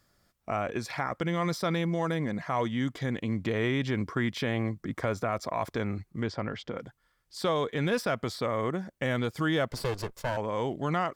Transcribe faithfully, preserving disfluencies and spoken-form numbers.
uh, is happening on a Sunday morning and how you can engage in preaching, because that's often misunderstood. So in this episode and the three episodes that follow, we're not